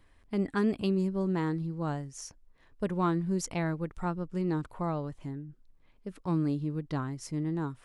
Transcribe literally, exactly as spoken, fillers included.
An unamiable man he was, but one whose heir would probably not quarrel with him, if only he would die soon enough.